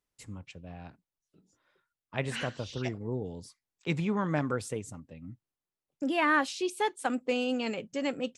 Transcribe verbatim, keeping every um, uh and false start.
too much of that. I just got the three rules. If you remember, say something. Yeah, she said something and it didn't make